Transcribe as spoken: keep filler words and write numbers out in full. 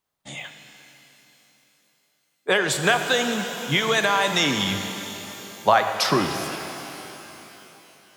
Man. There's nothing you and I need like truth.